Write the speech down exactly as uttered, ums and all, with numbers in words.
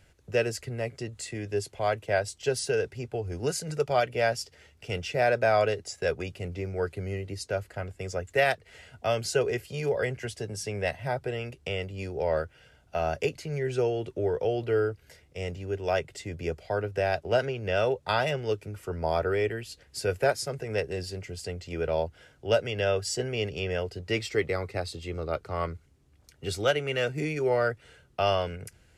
that is connected to this podcast, just so that people who listen to the podcast can chat about it, that we can do more community stuff, kind of things like that. Um, so if you are interested in seeing that happening, and you are uh, eighteen years old or older, and you would like to be a part of that, let me know. I am looking for moderators, so if that's something that is interesting to you at all, let me know. Send me an email to dig straight downcast at gmail dot com, just letting me know who you are, um,